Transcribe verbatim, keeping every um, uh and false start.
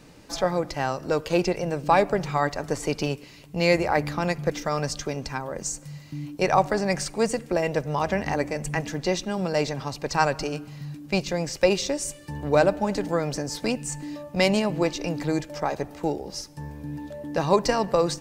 Star Hotel, located in the vibrant heart of the city near the iconic Petronas Twin Towers. It offers an exquisite blend of modern elegance and traditional Malaysian hospitality, featuring spacious, well-appointed rooms and suites, many of which include private pools. The hotel boasts